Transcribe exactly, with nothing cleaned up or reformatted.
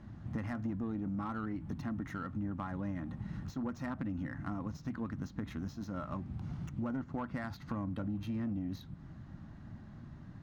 that have the ability to moderate the temperature of nearby land. So what's happening here? Uh, let's take a look at this picture. This is a, a weather forecast from W G N News.